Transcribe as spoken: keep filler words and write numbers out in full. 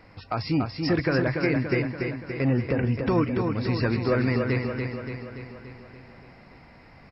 así, así cerca de la gente, en el territorio, como se dice habitualmente.